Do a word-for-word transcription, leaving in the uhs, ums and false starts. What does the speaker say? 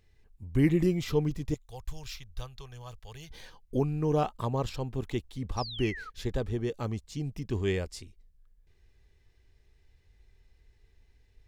Building সমিতিতে কঠোর সিদ্ধান্ত নেওয়ার পরে অন্যরা আমার সম্পর্কে কী ভাববে সেটা ভেবে আমি চিন্তিত হয়ে আছি।